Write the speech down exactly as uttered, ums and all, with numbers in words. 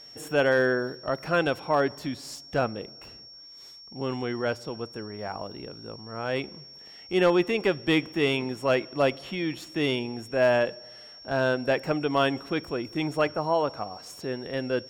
that are, are kind of hard to stomach when we wrestle with the reality of them, right? You know, we think of big things like like huge things that um, that come to mind quickly, things like the Holocaust and, and the